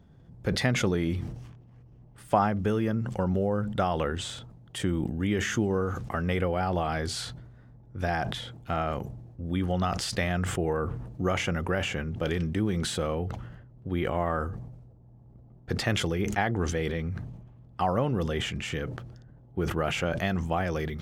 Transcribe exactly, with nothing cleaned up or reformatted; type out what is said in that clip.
potentially five billion dollars or more dollars to reassure our NATO allies that uh, we will not stand for Russian aggression, but in doing so, we are potentially aggravating our own relationship with Russia and violating